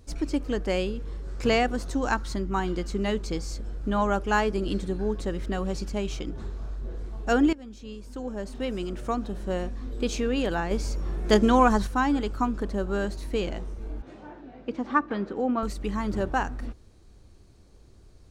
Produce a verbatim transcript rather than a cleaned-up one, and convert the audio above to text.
This particular day, Claire was too absent-minded to notice Nora gliding into the water with no hesitation. Only when she saw her swimming in front of her did she realize that Nora had finally conquered her worst fear. It had happened almost behind her back.